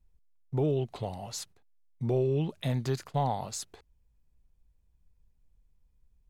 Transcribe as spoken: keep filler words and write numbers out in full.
Ball clasp, ball-ended clasp.